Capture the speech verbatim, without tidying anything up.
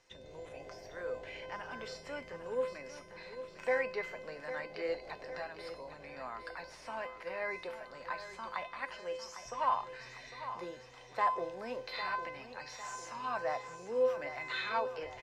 moving through, and I understood the movements very differently than I did at the Dunham School in New York. I saw it very differently. I saw, I actually saw the that link happening. I saw that movement and how it